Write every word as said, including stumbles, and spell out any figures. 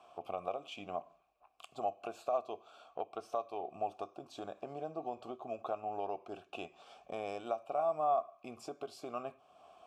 per andare al cinema. Insomma, ho prestato, ho prestato molta attenzione e mi rendo conto che comunque hanno un loro perché. Eh, la trama in sé per sé non è